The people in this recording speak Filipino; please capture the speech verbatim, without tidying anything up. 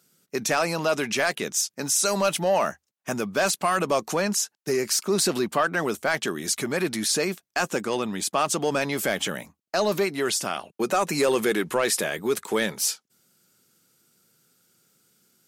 Italian leather jackets, and so much more. And the best part about Quince, they exclusively partner with factories committed to safe, ethical, and responsible manufacturing. Elevate your style without the elevated price tag with Quince.